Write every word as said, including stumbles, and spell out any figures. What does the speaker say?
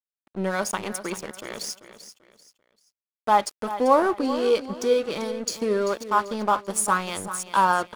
neuroscience researchers. But before we dig into talking about the science of